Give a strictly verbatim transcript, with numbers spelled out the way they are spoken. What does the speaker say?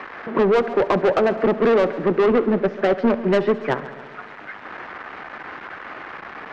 Проводку або електроприлад водою небезпечні для життя.